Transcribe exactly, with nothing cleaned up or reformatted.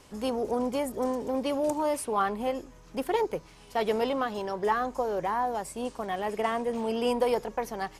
dibu un, un, un dibujo de su ángel diferente. O sea, yo me lo imagino blanco, dorado, así, con alas grandes, muy lindo, y otra persona